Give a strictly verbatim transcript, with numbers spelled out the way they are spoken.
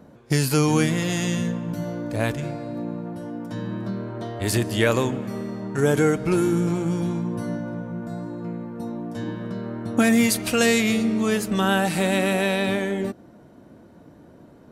Is the wind, Daddy? Is it yellow, red or blue? When he's playing with my hair